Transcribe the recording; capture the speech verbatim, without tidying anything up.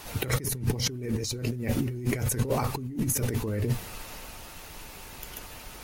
Etorkizun posible desberdinak irudikatzeko akuilu izateko ere.